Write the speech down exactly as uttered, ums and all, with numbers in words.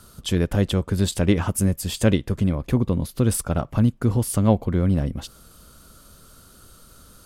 途中で体調を崩したり発熱したり、時には極度のストレスからパニック発作が起こるようになりました。